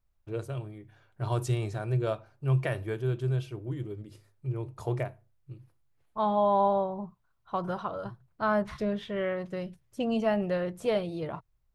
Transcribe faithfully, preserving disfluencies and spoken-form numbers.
这个三文鱼，然后煎一下，那个那种感觉，这个真的是无与伦比，那种口感。嗯，哦，好的好的，那就是对，听一下你的建议，然后。